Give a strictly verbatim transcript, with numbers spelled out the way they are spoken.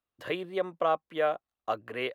धैर्यं प्राप्य अग्रे